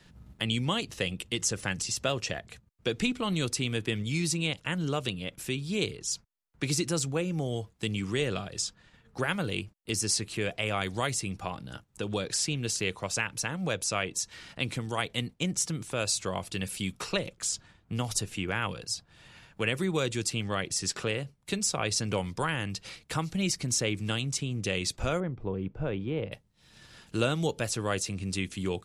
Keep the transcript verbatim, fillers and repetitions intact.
And you might think it's a fancy spell check, but people on your team have been using it and loving it for years, because it does way more than you realise. Grammarly is a secure A I writing partner that works seamlessly across apps and websites and can write an instant first draft in a few clicks, not a few hours. When every word your team writes is clear, concise and on brand, companies can save nineteen days per employee per year. Learn what better writing can do for your